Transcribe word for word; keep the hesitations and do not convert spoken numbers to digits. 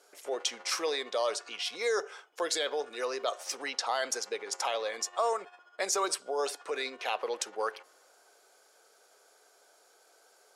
forty-two trillion dollars each year, for example, nearly about three times as big as Thailand's own, and so it's worth putting capital to work